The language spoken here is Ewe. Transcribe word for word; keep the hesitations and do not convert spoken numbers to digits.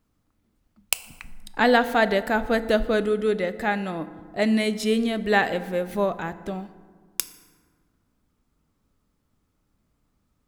Alafa ɖeka ƒe teƒeɖoɖo ɖeka nɔ enedzi nye blaeve vɔ atɔ̃.